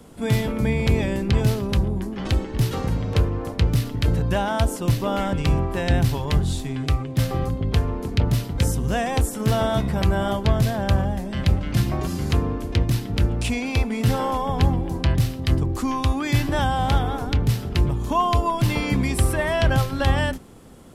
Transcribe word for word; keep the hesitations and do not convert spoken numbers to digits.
between me and you ただそばにいてほしいそれすら叶わない君の得意な魔法に見せられ